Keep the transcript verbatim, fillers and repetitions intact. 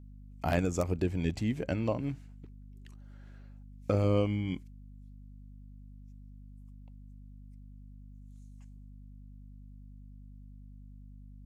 eine Sache definitiv ändern. Ähm,